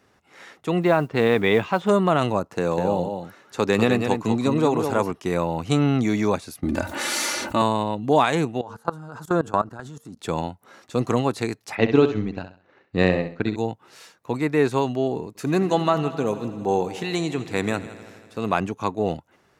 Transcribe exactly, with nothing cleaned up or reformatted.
쫑디한테 매일 하소연만 한 것 같아요. 저 내년엔, 저 내년엔 더 긍정적으로 살아볼게요. 힝유유 하셨습니다. 어, 뭐 아예 뭐 하소연 저한테 하실 수 있죠. 전 그런 거 되게 잘 들어줍니다. 예, 그리고 거기에 대해서 뭐 듣는 것만으로도 여러분 뭐 힐링이 좀 되면 저는 만족하고